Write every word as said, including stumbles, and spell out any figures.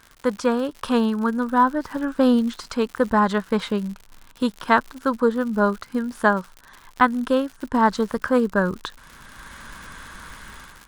The day came when the rabbit had arranged to take the badger fishing. He kept the wooden boat himself, and gave the badger the clay boat.